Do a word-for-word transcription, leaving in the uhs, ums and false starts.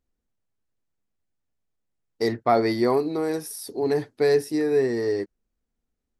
El pabellón no es una especie de